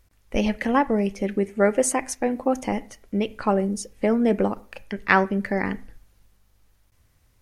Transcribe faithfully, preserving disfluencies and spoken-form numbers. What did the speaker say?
They have collaborated with Rover Saxophone Quartet, Nick Collins, Phil Niblock, and Alvin Curran.